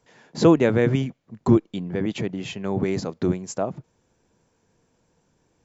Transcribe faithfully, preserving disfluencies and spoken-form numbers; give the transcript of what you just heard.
So they're very good in very traditional ways of doing stuff